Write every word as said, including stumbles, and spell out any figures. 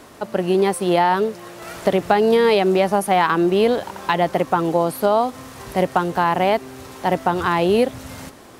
Perginya siang, teripangnya yang biasa saya ambil ada teripang goso, teripang karet, teripang air,